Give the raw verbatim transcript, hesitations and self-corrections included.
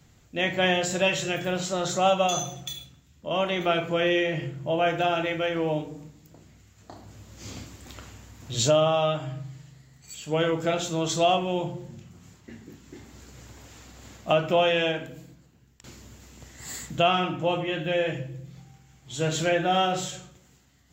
Neka je srećna krsna slava onima koji ovaj dan imaju za svoju krsnu slavu, a to je dan pobjede za sve nas